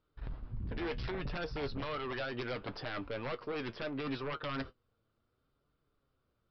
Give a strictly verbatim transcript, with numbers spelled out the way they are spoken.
To do a true test of this motor, we gotta get it up to temp, and luckily the temp gauge is working on it.